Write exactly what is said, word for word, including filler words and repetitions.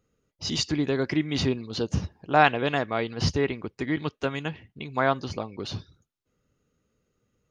Siis tulid aga Krimmi sündmused, Lääne-Venemaa investeeringute külmutamine ning majanduslangus.